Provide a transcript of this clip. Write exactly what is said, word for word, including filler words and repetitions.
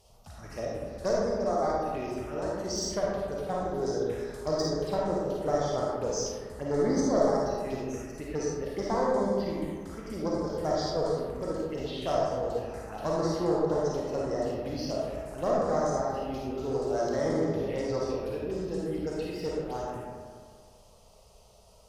Okay? The other thing that I like to do is I like to strap the puppet wizard onto the top of the flash like this. And the reason I like to do this is because if I want to quickly whip the flash first and put it in shot or uh, on the straw pointing at somebody, I can do so. A lot of guys like to use the little uh, landing the ends off it, but it means that you've got two separate items.